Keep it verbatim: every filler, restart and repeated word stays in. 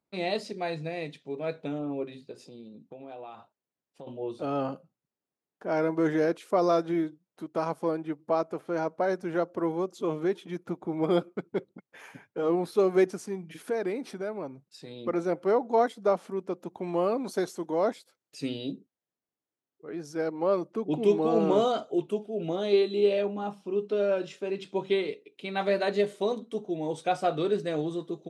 Conhece, mas, né, tipo, não é tão origi assim, como é lá, famoso. Ah, caramba, eu já ia te falar de. Tu tava falando de pato, eu falei, rapaz, tu já provou de sorvete de Tucumã? É um sorvete assim diferente, né, mano? Por Sim, exemplo, eu gosto da fruta Tucumã, não sei se tu gosta. sim. Pois é, mano, O Tucumã. tucumã, o tucumã, ele é uma fruta diferente, porque quem na verdade é fã do tucumã, os caçadores, né, usam o tucumã